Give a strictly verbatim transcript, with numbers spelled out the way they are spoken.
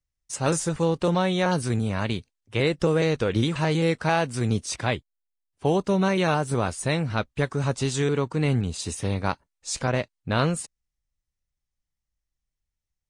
サウスフォートマイヤーズにあり、ゲートウェイとリーハイエーカーズに近い。フォートマイヤーズはせんはっぴゃくはちじゅうろくねんに市制が敷かれ、南